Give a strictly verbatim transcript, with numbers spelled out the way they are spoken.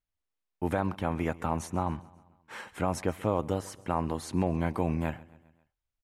Och vem kan veta hans namn? För han ska födas bland oss många gånger.